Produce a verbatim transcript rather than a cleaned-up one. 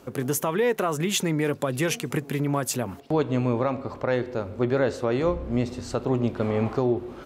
предоставляет различные меры поддержки предпринимателям. Сегодня мы в рамках проекта «Выбирай свое» вместе с сотрудниками эм ка у